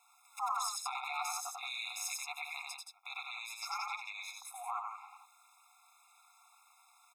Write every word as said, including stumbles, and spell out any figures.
First, I guess, a significant bit of news, tragic news for